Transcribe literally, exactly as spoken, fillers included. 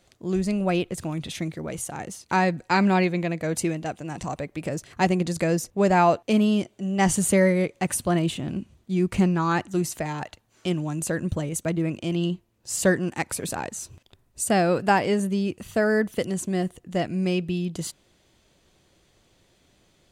losing weight is going to shrink your waist size. I, I'm not even going to go too in depth in that topic because I think it just goes without any necessary explanation. You cannot lose fat in one certain place by doing any certain exercise. So that is the third fitness myth that may be dis-